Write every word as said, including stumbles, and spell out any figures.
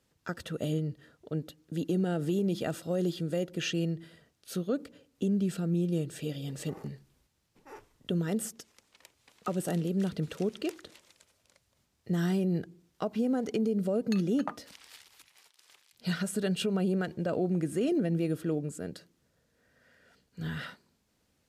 aktuellen und wie immer wenig erfreulichen Weltgeschehen zurück in die Familienferien finden. Du meinst, ob es ein Leben nach dem Tod gibt? Nein, ob jemand in den Wolken lebt. Ja, hast du denn schon mal jemanden da oben gesehen, wenn wir geflogen sind? Na,